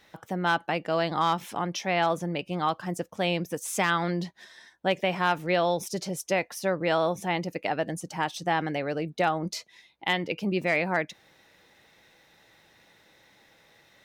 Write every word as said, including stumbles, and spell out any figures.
them up by going off on trails and making all kinds of claims that sound like they have real statistics or real scientific evidence attached to them, and they really don't. And it can be very hard to